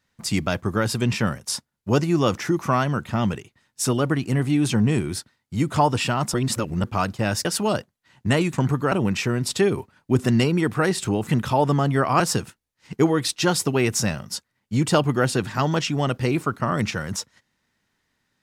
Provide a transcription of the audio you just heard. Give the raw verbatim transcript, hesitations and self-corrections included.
To you by Progressive Insurance. Whether you love true crime or comedy, celebrity interviews or news, you call the shots that win the podcast. Guess what? Now you can Progressive Insurance too, with the Name Your Price tool can call them on your Odyssey. It works just the way it sounds. You tell Progressive how much you want to pay for car insurance,